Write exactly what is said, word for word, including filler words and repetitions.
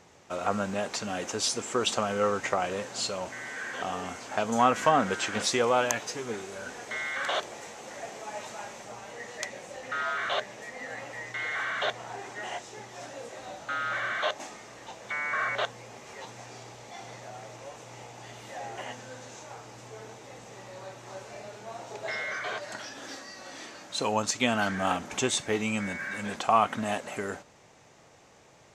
on the net tonight. This is the first time I've ever tried it, so uh, having a lot of fun, but you can see a lot of activity there. So once again, I'm uh, participating in the in the talk net here.